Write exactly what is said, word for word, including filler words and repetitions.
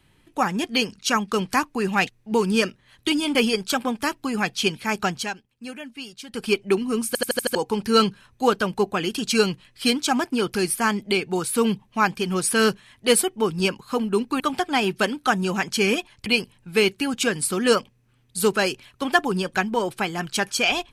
quả nhất định trong công tác quy hoạch, bổ nhiệm. Tuy nhiên, thể hiện trong công tác quy hoạch triển khai còn chậm, nhiều đơn vị chưa thực hiện đúng hướng dẫn của Bộ Công Thương, của Tổng cục Quản lý Thị trường, khiến cho mất nhiều thời gian để bổ sung, hoàn thiện hồ sơ, đề xuất bổ nhiệm không đúng quy định. Công tác này vẫn còn nhiều hạn chế, quy định về tiêu chuẩn số lượng. Dù vậy, công tác bổ nhiệm cán bộ phải làm chặt chẽ,